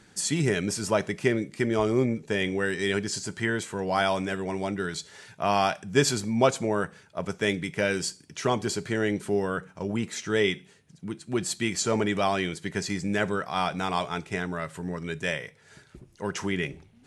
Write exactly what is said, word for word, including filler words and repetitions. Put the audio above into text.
see him. This is like the Kim Kim Jong-un thing where, you know, he just disappears for a while and everyone wonders. Uh, this is much more of a thing because Trump disappearing for a week straight would, would speak so many volumes because he's never uh, not on camera for more than a day or tweeting.